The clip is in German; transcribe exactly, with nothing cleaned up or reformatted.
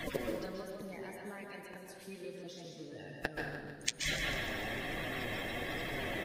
Also da mussten ja erstmal ganz, ganz viele verschiedene